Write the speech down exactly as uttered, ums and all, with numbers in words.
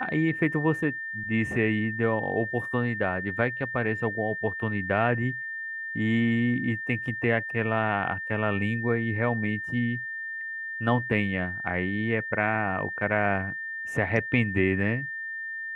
Aí, feito você disse aí, deu uma oportunidade. Vai que aparece alguma oportunidade e, e tem que ter aquela, aquela língua e realmente não tenha. Aí é pra o cara se arrepender, né?